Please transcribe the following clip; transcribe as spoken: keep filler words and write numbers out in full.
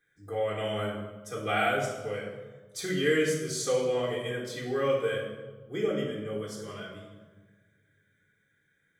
going on to last, but two years is so long in N F T world that we don't even know what's gonna be.